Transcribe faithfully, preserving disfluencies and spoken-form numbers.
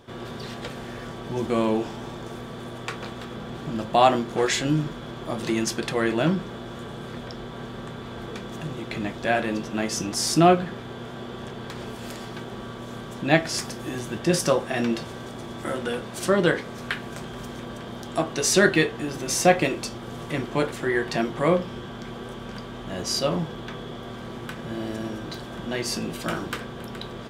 We'll go on the bottom portion of the inspiratory limb, and you connect that in nice and snug. Next is the distal end, or the further up the circuit is the second input for your temp probe, as so, and nice and firm.